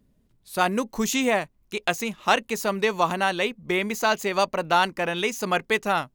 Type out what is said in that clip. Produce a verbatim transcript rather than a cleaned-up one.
ਸਾਨੂੰ ਖੁਸ਼ੀ ਹੈ ਕਿ ਅਸੀਂ ਹਰ ਕਿਸਮ ਦੇ ਵਾਹਨਾਂ ਲਈ ਬੇਮਿਸਾਲ ਸੇਵਾ ਪ੍ਰਦਾਨ ਕਰਨ ਲਈ ਸਮਰਪਿਤ ਹਾਂ।